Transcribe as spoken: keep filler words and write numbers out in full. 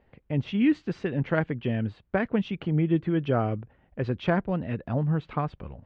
and she used to sit in traffic jams back when she commuted to a job as a chaplain at Elmhurst Hospital.